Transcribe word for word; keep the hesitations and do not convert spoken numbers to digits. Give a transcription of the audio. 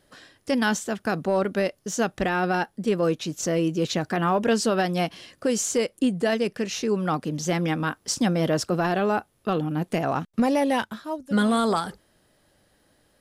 te nastavka borbe za prava djevojčica i dječaka na obrazovanje, koji se i dalje krši u mnogim zemljama. S njom je razgovarala Valona Tela. Malala,